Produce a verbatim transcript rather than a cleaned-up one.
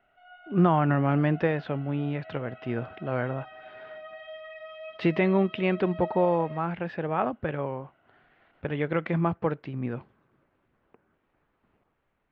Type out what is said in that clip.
No, normalmente soy muy extrovertido, la verdad. Sí tengo un cliente un poco más reservado, pero, pero yo creo que es más por tímido.